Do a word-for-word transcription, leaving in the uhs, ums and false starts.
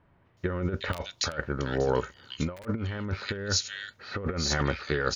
During the top part of the world, Northern Hemisphere, Southern Hemisphere.